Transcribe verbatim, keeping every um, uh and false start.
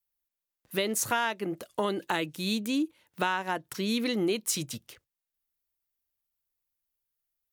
Venstragend on agidi varat trivel necidic.